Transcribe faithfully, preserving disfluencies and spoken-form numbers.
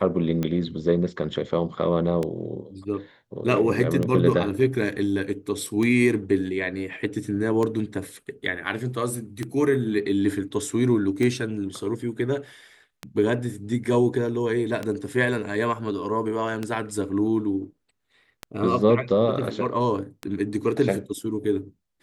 حاربوا الانجليز، وازاي الناس كانت شايفاهم خونة و... بالظبط. لا وحته ويعملوا كل برضو على ده. فكره ال- التصوير بال يعني حته ان هي برضو انت في يعني عارف انت قصدي الديكور اللي, اللي في التصوير واللوكيشن اللي بيصوروا فيه وكده، بجد تديك جو كده اللي هو ايه، لا ده انت فعلا ايام احمد عرابي بقى وايام سعد زغلول و... انا اكتر حاجه بالظبط، اه، عجبتني في عشان الحوار اه الديكورات اللي في عشان التصوير وكده.